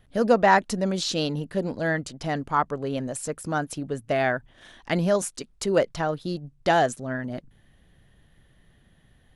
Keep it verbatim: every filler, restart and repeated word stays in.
He'll go back to the machine he couldn't learn to tend properly in the six months he was there, and he'll stick to it till he does learn it.